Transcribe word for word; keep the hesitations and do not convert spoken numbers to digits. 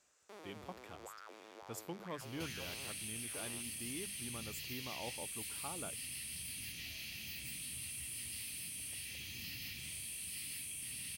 dem Podcast. Das Funkhaus Nürnberg hat nämlich eine Idee, wie man das Thema auch auf lokaler